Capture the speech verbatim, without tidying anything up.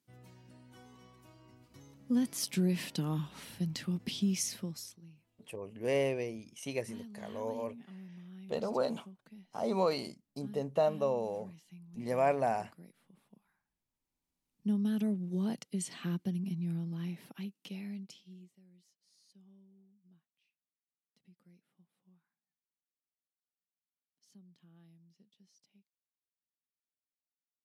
Let's drift off into a peaceful sleep. Llueve y sigue haciendo calor, pero bueno, ahí voy intentando llevarla. No matter what is happening in your life, I guarantee there's so much to be grateful for. Sometimes it just takes